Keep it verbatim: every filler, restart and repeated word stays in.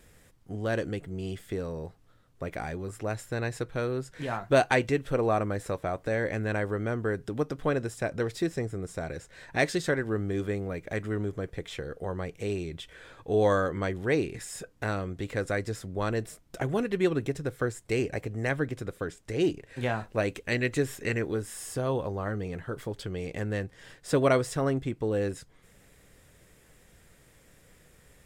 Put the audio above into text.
let it make me feel like I was less than, I suppose. Yeah. But I did put a lot of myself out there, and then I remembered the, what the point of the stat. There were two things in the status. I actually started removing, like, I'd remove my picture or my age or my race, um, because I just wanted, I wanted to be able to get to the first date. I could never get to the first date. Yeah. Like, and it just, and it was so alarming and hurtful to me. And then, so what I was telling people is,